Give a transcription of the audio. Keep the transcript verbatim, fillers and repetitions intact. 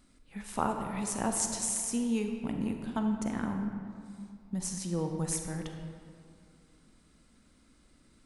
Your father has asked to see you when you come down, Missus Yule whispered.